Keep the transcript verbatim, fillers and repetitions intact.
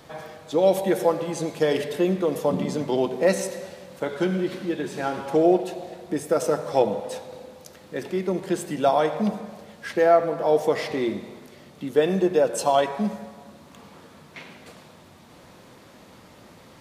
So oft ihr von diesem Kelch trinkt und von diesem Brot esst, verkündigt ihr des Herrn Tod, bis dass er kommt. Es geht um Christi Leiden, Sterben und Auferstehen, die Wende der Zeiten,